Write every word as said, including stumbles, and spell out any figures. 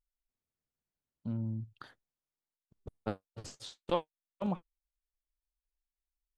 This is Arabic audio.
مم. بس هو